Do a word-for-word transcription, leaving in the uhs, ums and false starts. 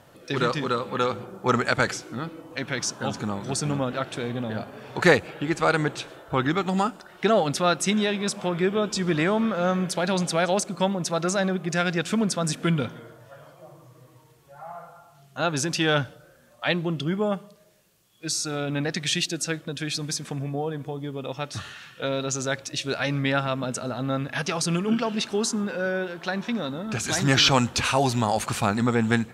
Oder, oder, oder, oder mit Apex. Ne? Apex, ganz genau. Große Nummer aktuell, genau. Ja. Okay, hier geht's weiter mit Paul Gilbert nochmal. Genau, und zwar zehnjähriges Paul Gilbert Jubiläum, ähm, zweitausendzwei rausgekommen. Und zwar, das ist eine Gitarre, die hat fünfundzwanzig Bünde. Ja, wir sind hier einen Bund drüber. Ist äh, eine nette Geschichte, zeigt natürlich so ein bisschen vom Humor, den Paul Gilbert auch hat, äh, dass er sagt, ich will einen mehr haben als alle anderen. Er hat ja auch so einen unglaublich großen äh, kleinen Finger. Ne? Das kleinen ist mir Finger. schon tausendmal aufgefallen. Immer wenn, wenn